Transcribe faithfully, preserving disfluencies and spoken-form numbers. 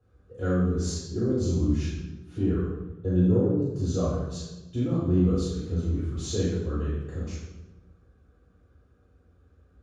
Arrogance, irresolution, fear, and inordinate desires do not leave us because we forsake our native country.